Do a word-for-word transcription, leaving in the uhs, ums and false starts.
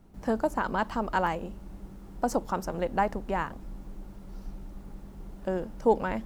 เธอก็สามารถทำอะไรประสบความสำเร็จได้ทุกอย่างเออถูกไหม